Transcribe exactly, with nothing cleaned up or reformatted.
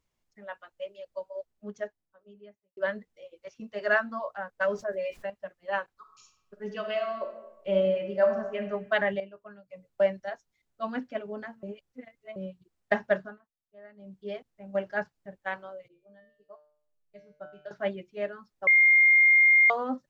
en la pandemia, cómo muchas familias se iban eh, desintegrando a causa de esta enfermedad, ¿no? Entonces yo veo, eh, digamos, haciendo un paralelo con lo que me cuentas, cómo es que algunas de eh, las personas que quedan en pie, tengo el caso cercano de un amigo, que sus papitos fallecieron, todos